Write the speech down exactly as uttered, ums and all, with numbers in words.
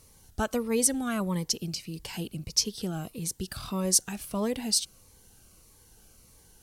But the reason why I wanted to interview Kate in particular is because I followed her